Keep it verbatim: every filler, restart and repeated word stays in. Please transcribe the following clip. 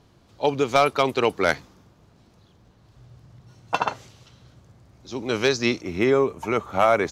op de velkant erop leggen. Dat is ook een vis die heel vlug gaar is.